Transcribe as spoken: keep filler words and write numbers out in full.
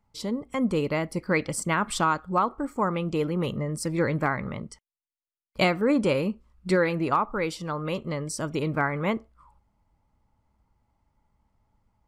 and data to create a snapshot while performing daily maintenance of your environment. Every day, during the operational maintenance of the environment,